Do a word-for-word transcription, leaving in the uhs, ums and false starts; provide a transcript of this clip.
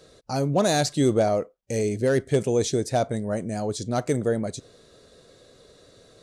I want to ask you about a very pivotal issue that's happening right now, which is not getting very much